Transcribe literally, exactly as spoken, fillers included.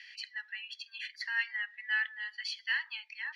провести неофициальное пленарное заседание для